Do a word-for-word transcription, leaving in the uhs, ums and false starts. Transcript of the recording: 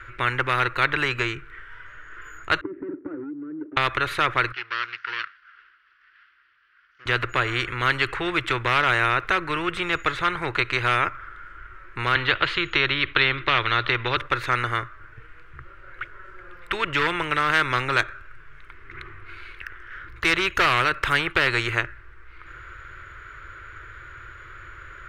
पंड बाहर कढ़ ली गई आप रस्सा फड़ के बाहर निकलिया। जद भाई मंझ खूह विचों बाहर आया तो गुरु जी ने प्रसन्न होकर कहा, मंझ असी तेरी प्रेम भावना ते बहुत प्रसन्न हाँ, तू जो मंगना है मंग लै, तेरी घाल थाई पै गई है।